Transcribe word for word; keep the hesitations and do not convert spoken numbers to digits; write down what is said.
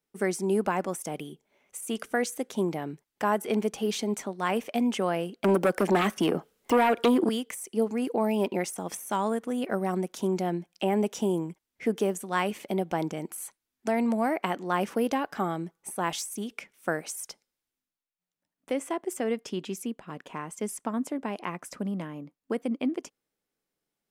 Ver's new Bible study, Seek First the Kingdom, God's invitation to life and joy in the book of Matthew. Throughout eight weeks, you'll reorient yourself solidly around the kingdom and the King who gives life in abundance. Learn more at lifeway.com slash seek first. This episode of T G C Podcast is sponsored by Acts twenty-nine with an invitation